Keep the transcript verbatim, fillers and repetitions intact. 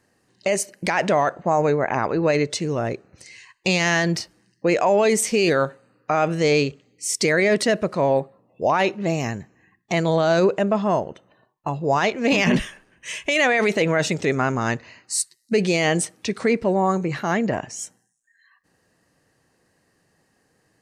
It got dark while we were out. We waited too late. And we always hear of the stereotypical white van. And lo and behold, a white van, you know, everything rushing through my mind, begins to creep along behind us.